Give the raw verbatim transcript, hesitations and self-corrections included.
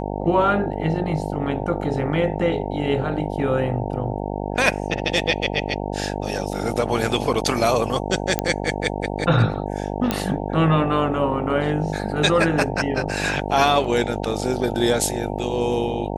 ¿Cuál es el instrumento que se mete y deja líquido dentro? No, ya usted se está poniendo por otro lado, ¿no? No, no, no, no, no es, no es doble sentido. Ah, bueno, entonces vendría siendo